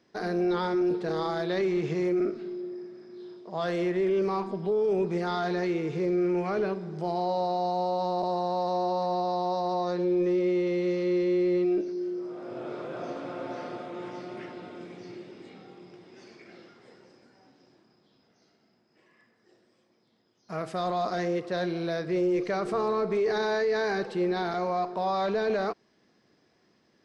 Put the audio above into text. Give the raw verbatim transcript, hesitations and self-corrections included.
أنعمت عليهم غير المغضوب عليهم ولا الضالين. أفرأيت الذي كفر بآياتنا وقال لا